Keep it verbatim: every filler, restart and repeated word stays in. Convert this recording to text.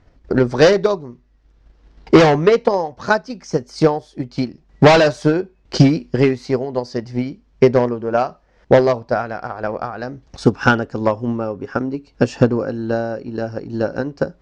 le vrai dogme, et en mettant en pratique cette science utile. Voilà ceux qui réussiront dans cette vie et dans l'au-delà. Wallahu ta'ala a'la wa a'lam. Subhanakallahumma wa bihamdik. Ashhadu an la ilaha illa anta.